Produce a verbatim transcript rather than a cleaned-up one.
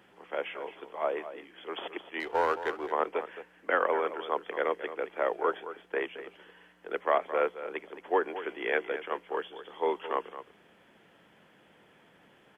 professional's advice. You sort of skip New York and move on to Maryland or something. I don't think that's how it works at this stage in, in the process. I think it's important for the anti-Trump forces to hold Trump